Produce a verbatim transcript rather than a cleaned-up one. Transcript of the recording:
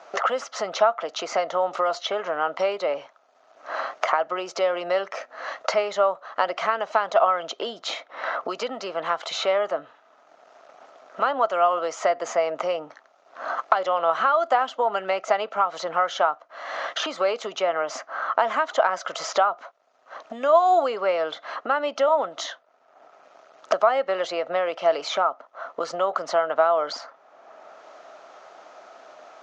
with crisps and chocolate she sent home for us children on payday. Cadbury's dairy milk, Tato and a can of Fanta Orange each. We didn't even have to share them. My mother always said the same thing. I don't know how that woman makes any profit in her shop. She's way too generous. I'll have to ask her to stop. No, we wailed. Mammy, don't. The viability of Mary Kelly's shop was no concern of ours.